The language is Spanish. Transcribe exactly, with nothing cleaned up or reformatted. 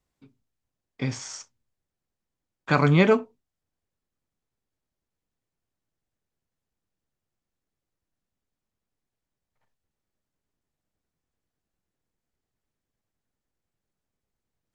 ¿Es carroñero?